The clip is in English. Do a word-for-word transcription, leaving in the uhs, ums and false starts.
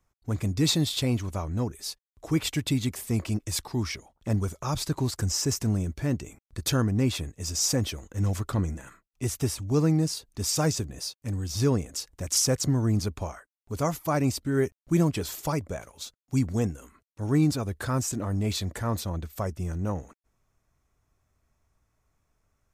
When conditions change without notice, quick strategic thinking is crucial. And with obstacles consistently impending, determination is essential in overcoming them. It's this willingness, decisiveness, and resilience that sets Marines apart. With our fighting spirit, we don't just fight battles, we win them. Marines are the constant our nation counts on to fight the unknown.